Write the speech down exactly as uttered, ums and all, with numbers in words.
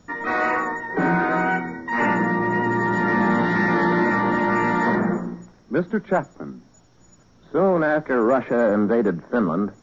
Mister Chapman. Soon after Russia invaded Finland,